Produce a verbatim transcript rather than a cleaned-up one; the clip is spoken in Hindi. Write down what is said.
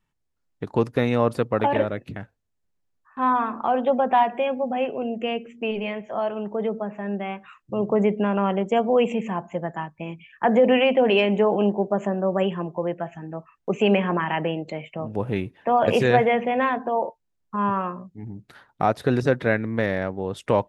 ये खुद कहीं और से पढ़ के आ और रखे हैं। हाँ, और जो बताते हैं वो भाई उनके एक्सपीरियंस और उनको जो पसंद है, उनको जितना नॉलेज है वो इस हिसाब से बताते हैं। अब जरूरी थोड़ी है जो उनको पसंद हो भाई हमको भी पसंद हो, उसी में हमारा भी इंटरेस्ट हो। वही। तो इस ऐसे। वजह से ना तो हाँ। हम्म, आजकल जैसे ट्रेंड में है वो स्टॉक